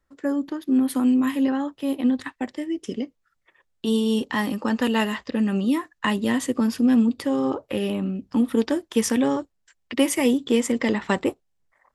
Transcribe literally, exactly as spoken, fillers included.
productos no son más elevados que en otras partes de Chile. Y ah, en cuanto a la gastronomía, allá se consume mucho em, un fruto que solo crece ahí, que es el calafate.